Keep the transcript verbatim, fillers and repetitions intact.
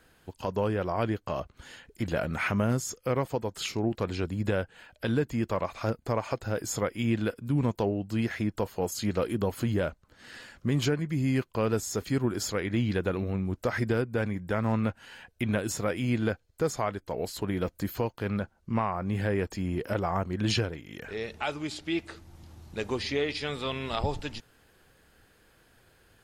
القضايا العالقة، إلا أن حماس رفضت الشروط الجديدة التي طرحتها إسرائيل دون توضيح تفاصيل إضافية. من جانبه قال السفير الإسرائيلي لدى الأمم المتحدة داني دانون إن إسرائيل تسعى للتوصل إلى اتفاق مع نهاية العام الجاري. As we speak, negotiations on hostage